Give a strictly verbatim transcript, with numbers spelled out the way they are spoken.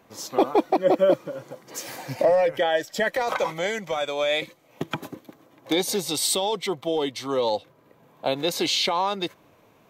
It's not. All right, guys, check out the moon, by the way. This is a Soldier Boy drill, and this is Sean, the